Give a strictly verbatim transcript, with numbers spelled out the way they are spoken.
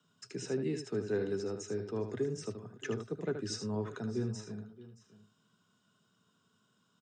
содействовать реализации этого принципа, четко прописанного в Конвенции.